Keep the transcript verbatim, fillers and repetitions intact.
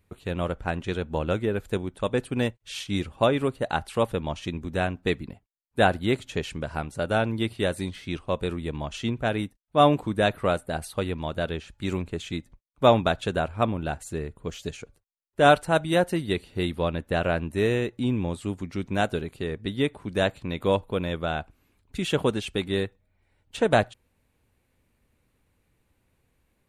کنار پنجره بالا گرفته بود تا بتونه شیرهایی رو که اطراف ماشین بودن ببینه. در یک چشم به هم زدن یکی از این شیرها به روی ماشین پرید و اون کودک رو از دستهای مادرش بیرون کشید و اون بچه در همون لحظه کشته شد. در طبیعت یک حیوان درنده این موضوع وجود نداره که به یک کودک نگاه کنه و پیش خودش بگه چه بچه